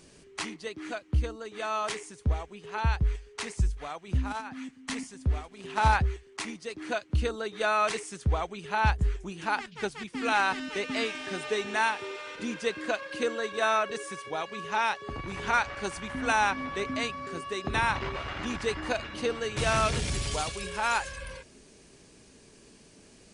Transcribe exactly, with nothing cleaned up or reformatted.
D J Cut Killer, y'all, this is why we hot. This is why we hot. This is why we hot. D J Cut Killer, y'all, this is why we hot. We hot cause we fly, they ain't cause they not. D J Cut Killer, y'all, this is why we hot. We hot cause we fly, they ain't cause they not. D J Cut Killer, y'all, this is why we hot.